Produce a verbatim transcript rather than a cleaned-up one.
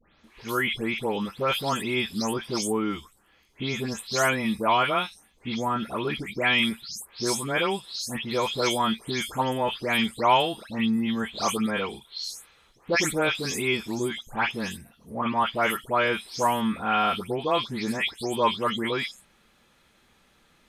three people, and the first one is Melissa Wu. She is an Australian diver. She won Olympic Games silver medals, and she's also won two Commonwealth Games gold and numerous other medals. The second person is Luke Patton, one of my favourite players from uh, the Bulldogs. He's an ex-Bulldogs Rugby League